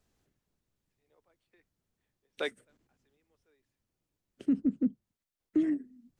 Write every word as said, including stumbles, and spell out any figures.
Así mismo se dice.